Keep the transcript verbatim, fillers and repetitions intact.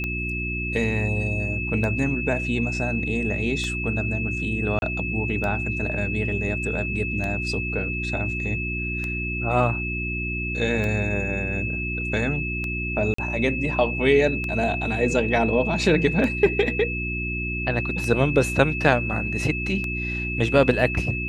آه كنا بنعمل بقى فيه مثلا ايه العيش، وكنا بنعمل فيه اللي هو ابوري بقى، عارف انت الابابير اللي هي بتبقى بجبنه بسكر مش عارف ايه. اه. آه فاهم. فالحاجات دي حرفيا انا انا عايز ارجع لورا عشان اجيبها. انا كنت زمان بستمتع مع عند ستي، مش بقى بالاكل،